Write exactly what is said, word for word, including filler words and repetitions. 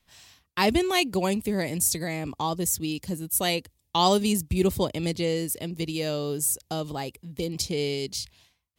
I've been like going through her Instagram all this week because it's like all of these beautiful images and videos of like vintage